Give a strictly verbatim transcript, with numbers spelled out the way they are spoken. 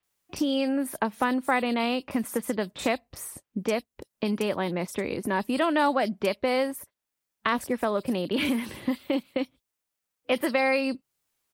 Teens, a fun Friday night consisted of chips, dip, and Dateline mysteries. Now, if you don't know what dip is, ask your fellow Canadian. It's a very